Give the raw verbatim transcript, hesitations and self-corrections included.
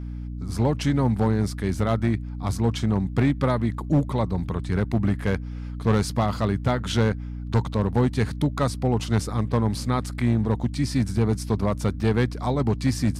zločinom vojenskej zrady a zločinom prípravy k úkladom proti republike, ktoré spáchali tak, že doktor Vojtech Tuka spoločne s Antonom Snadským v roku tisícdeväťstodvadsaťdeväť alebo tisícdeväťstodvadsaťosem